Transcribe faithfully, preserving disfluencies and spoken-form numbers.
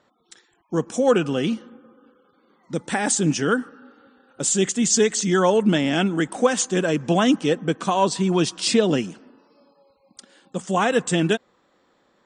Reportedly, the passenger, a sixty-six-year-old man, requested a blanket because he was chilly. The flight attendant